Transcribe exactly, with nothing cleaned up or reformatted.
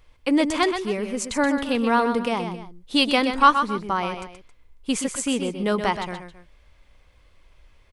In the tenth year his turn came round again. He again profited by it. He succeeded no better.